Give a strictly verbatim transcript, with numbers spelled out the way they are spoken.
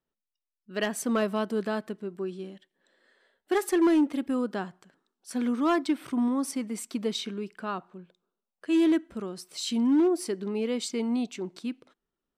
Vrea să mai vadă odată pe boier. Vrea să-l mai întrebe odată, să-l roage frumos să-i deschidă și lui capul, că el e prost și nu se dumirește în niciun chip